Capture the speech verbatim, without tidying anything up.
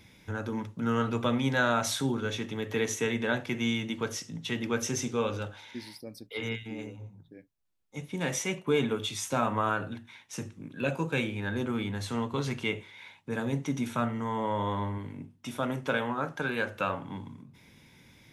È una, dom- una dopamina assurda, cioè ti metteresti a ridere anche di, di qualsi- cioè, di qualsiasi cosa. Di sostanze psicoattive, E, sì. e fino a se è quello ci sta, ma l- se- la cocaina, l'eroina sono cose che veramente ti fanno, ti fanno entrare in un'altra realtà. mm,